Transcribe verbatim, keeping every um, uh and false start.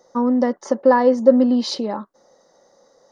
Town that supplies the militia.